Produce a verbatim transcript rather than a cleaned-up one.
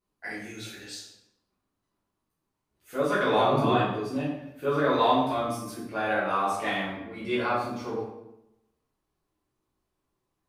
are used for this? Feels like a long time, doesn't it? Feels like a long time since we played our last game. We did have some trouble.